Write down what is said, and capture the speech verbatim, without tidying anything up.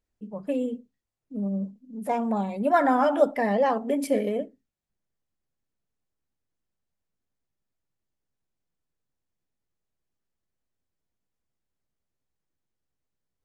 thì có khi ừ, ra ngoài, nhưng mà nó được cái là biên chế.